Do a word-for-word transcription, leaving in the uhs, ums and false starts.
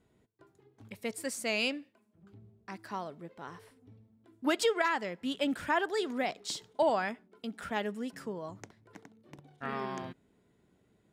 If it's the same, I call it ripoff. Would you rather be incredibly rich or incredibly cool? Um...